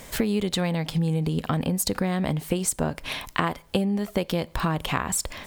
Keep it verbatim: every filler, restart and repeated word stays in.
for you to join our community on Instagram and Facebook at In the Thicket Podcast.